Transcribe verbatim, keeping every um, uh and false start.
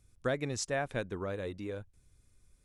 Bragg and his staff had the right idea.